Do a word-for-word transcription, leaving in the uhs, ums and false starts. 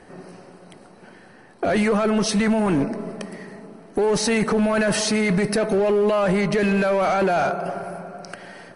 أيها المسلمون، أوصيكم ونفسي بتقوى الله جل وعلا،